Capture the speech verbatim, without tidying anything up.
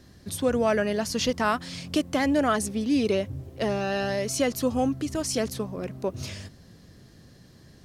il suo ruolo nella società, che tendono a svilire eh, sia il suo compito sia il suo corpo.